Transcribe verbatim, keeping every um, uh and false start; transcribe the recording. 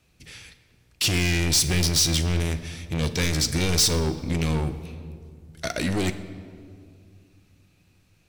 kids, businesses running, you know, things is good. So, you know, you really